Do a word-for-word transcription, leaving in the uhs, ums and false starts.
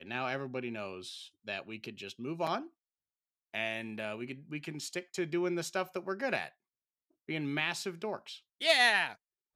And now everybody knows that we could just move on, and uh, we could we can stick to doing the stuff that we're good at, being massive dorks. Yeah.